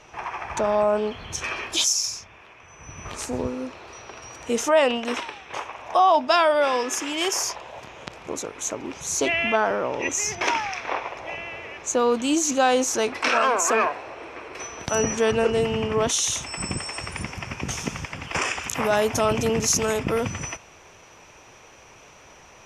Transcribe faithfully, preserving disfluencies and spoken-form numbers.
Don't. Yes! Fool. Hey, friend. Oh, barrels. See this? Those are some sick barrels. So these guys like want some adrenaline rush by taunting the sniper.